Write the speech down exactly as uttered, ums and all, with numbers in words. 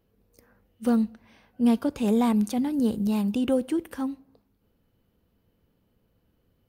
Vâng, ngài có thể làm cho nó nhẹ nhàng đi đôi chút không?